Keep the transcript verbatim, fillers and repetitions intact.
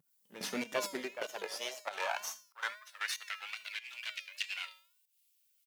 Les unitats militars a les illes Balears foren posades sota comandament d'un capità general.